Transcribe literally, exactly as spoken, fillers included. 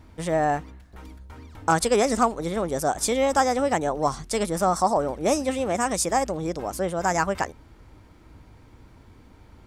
就是啊，这个原始汤姆就是这种角色，其实大家就会感觉哇，这个角色好好用，原因就是因为它可携带的东西多，所以说大家会感觉。